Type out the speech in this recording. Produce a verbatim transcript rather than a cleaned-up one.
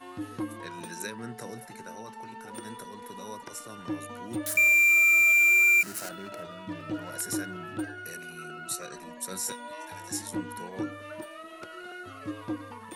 اللي زي ما انت قلت كده هو كل الكلام اللي انت قلته دوت اصلا مظبوط. ضيف عليه كمان ان هو اساسا المسلسل التلات سيزون بتوعه